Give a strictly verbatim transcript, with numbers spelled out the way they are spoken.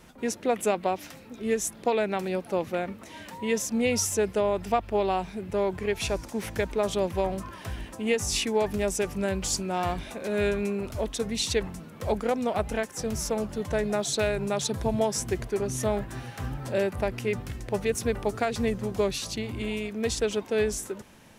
Jest plac zabaw, jest pole namiotowe, jest miejsce do dwa pola do gry w siatkówkę plażową, jest siłownia zewnętrzna. Ym, oczywiście ogromną atrakcją są tutaj nasze, nasze pomosty, które są y, takiej, powiedzmy, pokaźnej długości i myślę, że to jest